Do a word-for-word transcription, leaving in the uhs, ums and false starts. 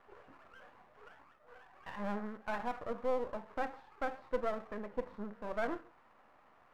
And I have a bowl of fresh vegetables in the kitchen for them.